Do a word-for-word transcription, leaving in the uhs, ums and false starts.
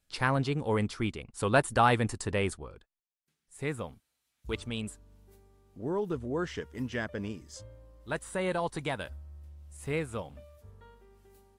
challenging or intriguing. So let's dive into today's word. Seizon, which means world of worship in Japanese. Let's say it all together. Seizon.